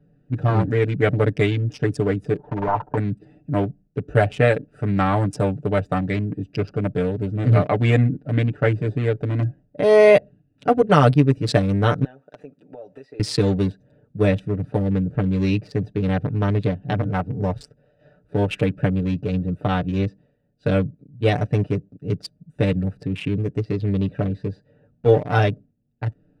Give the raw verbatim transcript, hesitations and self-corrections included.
we can't really, we haven't got a game straight away to, to react, and you know the pressure from now until the West Ham game is just going to build, isn't it? Mm-hmm. Are, are we in a mini crisis here at the minute? Uh, I wouldn't argue with you saying that. No, I think well, this is Silva's worst run of form in the Premier League since being Everton manager. Everton haven't lost four straight Premier League games in five years. So yeah, I think it it's fair enough to assume that this is a mini crisis. But I, I